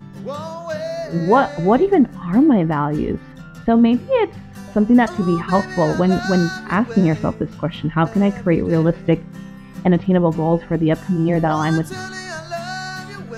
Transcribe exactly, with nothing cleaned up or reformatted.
what what even are my values? So maybe it's something that could be helpful when, when asking yourself this question. How can I create realistic and attainable goals for the upcoming year that align with